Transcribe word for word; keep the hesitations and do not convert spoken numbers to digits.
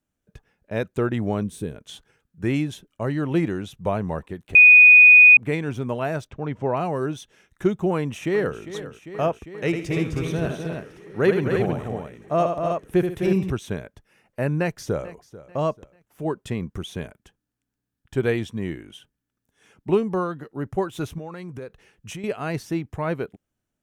at thirty-one cents. These are your leaders by market cap. Gainers in the last twenty-four hours. KuCoin shares, shares, shares up eighteen percent. Ravencoin, Ravencoin up, up fifteen percent. And Nexo, Nexo up fourteen percent. Today's news. Bloomberg reports this morning that G I C Private